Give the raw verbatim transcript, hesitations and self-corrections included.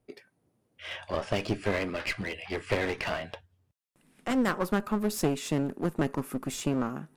Well, thank you very much, Marina. You're very kind. And that was my conversation with Michael Fukushima.